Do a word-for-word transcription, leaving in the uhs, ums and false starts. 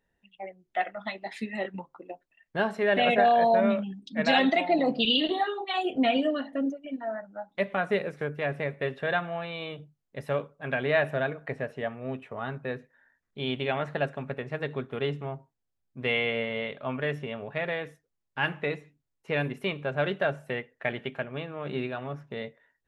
reventarnos ahí la fibra del músculo. No, sí, dale, o sea, Pero eso mm, yo era entre que lo como... equilibrio me ha, me ha ido bastante bien, la verdad. Es fácil, es que te iba a decir, de hecho era muy, eso, en realidad eso era algo que se hacía mucho antes, y digamos que las competencias de culturismo de hombres y de mujeres antes sí eran distintas, ahorita se califica lo mismo, y digamos que